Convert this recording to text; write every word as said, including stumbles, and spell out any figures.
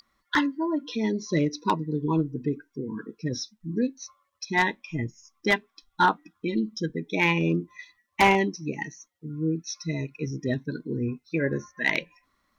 I really can say it's probably one of the big four, because Roots Tech has stepped up into the game, and yes, Roots Tech is definitely here to stay.